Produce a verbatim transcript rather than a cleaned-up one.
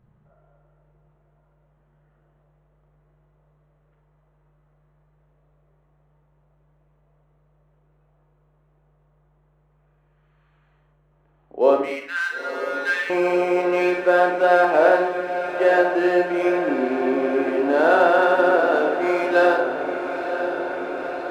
ومن الليل فتهجد به